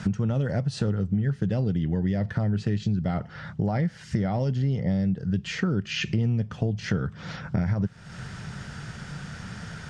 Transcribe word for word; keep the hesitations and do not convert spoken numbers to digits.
to another episode of Mere Fidelity, where we have conversations about life, theology, and the church in the culture. Uh, how the